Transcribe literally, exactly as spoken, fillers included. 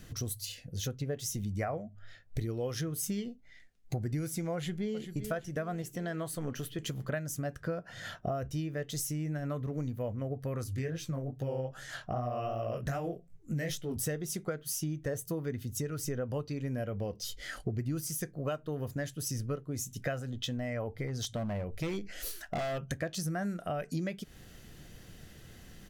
чувствие. Защото ти вече си видял, приложил си, победил си, може би, може би и това ти дава наистина едно самочувствие, че в крайна сметка а, ти вече си на едно друго ниво. Много по-разбираш, много по- а, дал нещо от себе си, което си тествал, верифицирал си, работи или не работи. Убедил си се, когато в нещо си сбъркал и си ти казали, че не е окей, защо не е окей. А, така че за мен, а, имайки